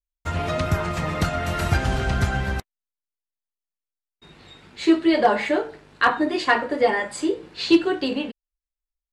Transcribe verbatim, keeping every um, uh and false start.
সুপ্রিয় দর্শক, আপনাদের স্বাগত জানাচ্ছি শিকড় টিভির